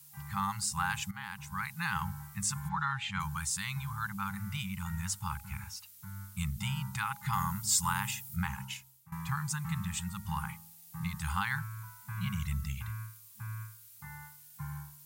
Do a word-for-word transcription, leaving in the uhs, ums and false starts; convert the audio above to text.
com slash match right now and support our show by saying you heard about Indeed on this podcast. Indeed.com slash match. Terms and conditions apply. Need to hire? You need Indeed.